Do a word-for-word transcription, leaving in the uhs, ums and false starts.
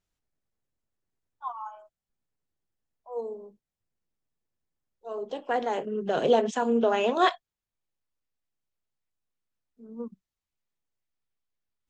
Ừ, ừ chắc phải là đợi làm xong đồ án á. Ừ.